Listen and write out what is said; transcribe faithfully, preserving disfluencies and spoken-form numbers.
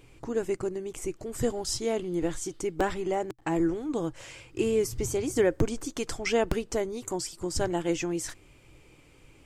School of Economics et conférencier à l'université Bar-Ilan à Londres et spécialiste de la politique étrangère britannique en ce qui concerne la région israélienne.